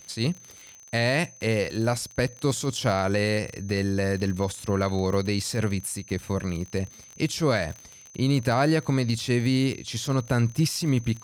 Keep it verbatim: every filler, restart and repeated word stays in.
sì, è, è l'aspetto sociale del, del vostro lavoro, dei servizi che fornite. E cioè, in Italia, come dicevi, ci sono tantissimi piccoli